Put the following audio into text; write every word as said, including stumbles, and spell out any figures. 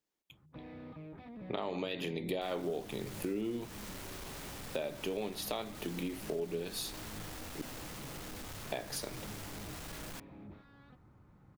Now imagine a guy walking through that door and started to give orders accent.